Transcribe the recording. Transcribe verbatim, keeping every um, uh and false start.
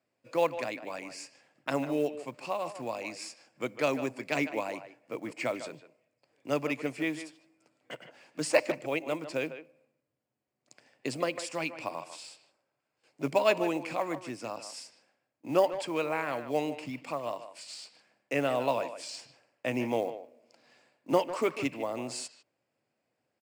God gateways and walk the pathways that go with the gateway that we've chosen. Nobody confused? The second point, number two, is make straight paths. The Bible encourages us not to allow wonky paths in our lives anymore. Not crooked ones,